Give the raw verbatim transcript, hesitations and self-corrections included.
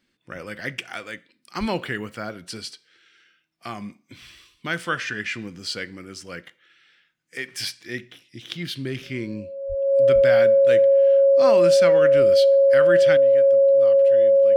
right? Like I, I like I'm okay with that. It's just um, my frustration with the segment is like it just it it keeps making the bad like oh this is how we're gonna do this every time you get the, the opportunity to like